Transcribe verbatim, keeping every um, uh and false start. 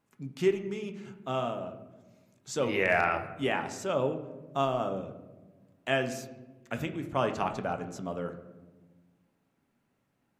You kidding me? Uh, so yeah, yeah. So uh, as I think we've probably talked about in some other